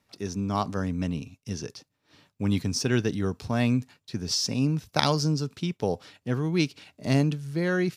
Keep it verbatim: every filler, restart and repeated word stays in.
is not very many, is it? When you consider that you are playing to the same thousands of people every week, and very